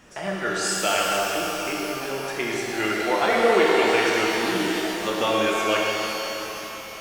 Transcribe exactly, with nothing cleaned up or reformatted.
Anders style apple, it will taste good, or I know it will taste good. Look on this, like